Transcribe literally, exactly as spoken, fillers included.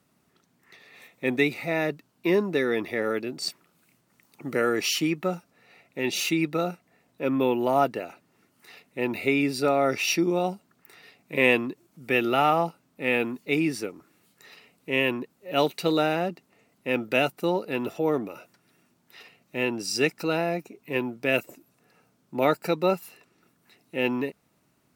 And they had in their inheritance Beersheba, and Sheba, and Moladah, and Hazar Shual, and Belal, and Azim, and Eltalad, and Bethel, and Hormah, and Ziklag, and Beth Markaboth, and